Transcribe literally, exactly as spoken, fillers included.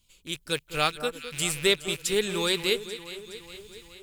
इक ट्रक जिसदे पिच्छें लोहे दे